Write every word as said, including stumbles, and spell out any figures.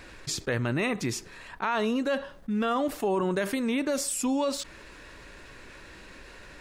permanentes, ainda não foram definidas suas